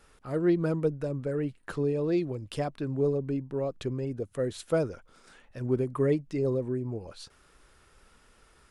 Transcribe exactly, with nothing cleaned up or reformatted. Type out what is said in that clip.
I remembered them very clearly when Captain Willoughby brought to me the first feather, and with a great deal of remorse.